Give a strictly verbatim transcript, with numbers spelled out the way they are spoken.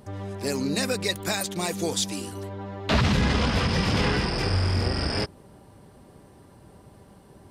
They'll never get past my force field.